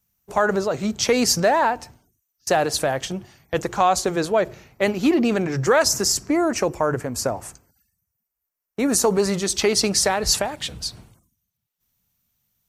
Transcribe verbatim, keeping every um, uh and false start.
part of his life. He chased that satisfaction at the cost of his wife. And he didn't even address the spiritual part of himself. He was so busy just chasing satisfactions.